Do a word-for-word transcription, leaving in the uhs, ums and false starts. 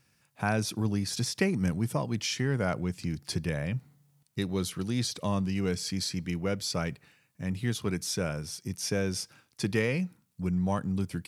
has released a statement. We thought we'd share that with you today. It was released on the U S C C B website, and here's what it says. It says, "Today, when Martin Luther